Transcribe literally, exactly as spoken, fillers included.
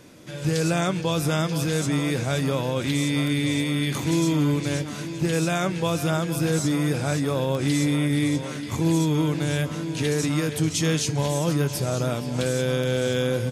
دلم بازم ز بی حیایی خونه، دلم بازم ز بی حیایی خونه، گریه تو چشمای ترمه